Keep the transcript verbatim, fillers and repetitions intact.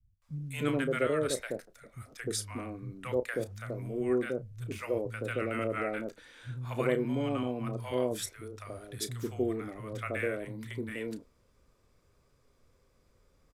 Inom de berörda släkterna tycks man dock efter mordet, dråpet eller nödvärnet ha varit måna om att avsluta diskussioner och tradering kring det.